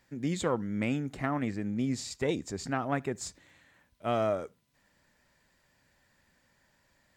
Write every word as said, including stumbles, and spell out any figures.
These are main counties in these states. It's not like it's... Uh,